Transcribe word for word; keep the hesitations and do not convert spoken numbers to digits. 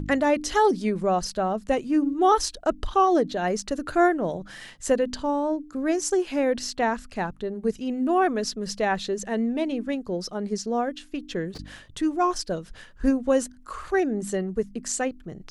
"And I tell you, Rostov, that you must apologize to the colonel," said a tall, grizzly-haired staff captain with enormous mustaches and many wrinkles on his large features to Rostov, who was crimson with excitement.